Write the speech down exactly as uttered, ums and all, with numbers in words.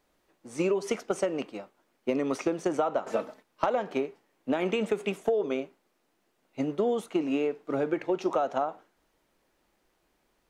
Zero point six percent ने किया, यानी मुस्लिम से ज्यादा ज्यादा। हालांकि नाइनटीन फिफ्टी फोर में हिंदूज के लिए प्रोहिबिट हो चुका था